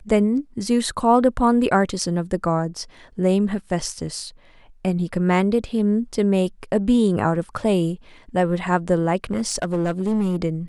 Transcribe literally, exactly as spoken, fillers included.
Then Zeus called upon the artisan of the gods, lame Hephaestus, and he commanded him to make a being out of clay that would have the likeness of a lovely maiden.